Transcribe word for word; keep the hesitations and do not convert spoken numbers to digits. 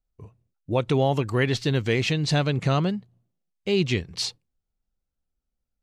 What do all the greatest innovations have in common? Agents.